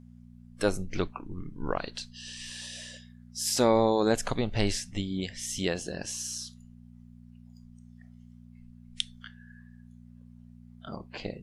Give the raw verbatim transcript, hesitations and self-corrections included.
doesn't look right. So let's copy and paste the C S S. Okay,